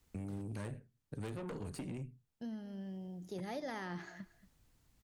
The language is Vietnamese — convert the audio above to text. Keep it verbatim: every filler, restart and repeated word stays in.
Ừ, đấy, với góc độ của chị đi. Ừm, chị thấy là